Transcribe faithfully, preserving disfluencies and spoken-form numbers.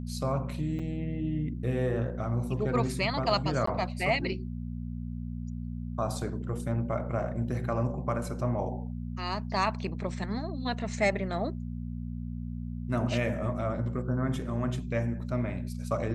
Só que é, a ela falou que era nesse Ibuprofeno que ela quadro passou para viral. Só que febre? passo ibuprofeno para intercalando com paracetamol. Ah, tá, porque ibuprofeno não, não é para febre, não. Não, é, a, a ibuprofeno é um anti- é um antitérmico também. É só-